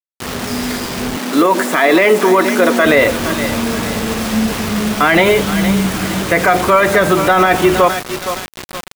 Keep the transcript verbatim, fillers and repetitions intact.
लोक silent vote करतले आणि तेका कळचे सुद्दां ना की तो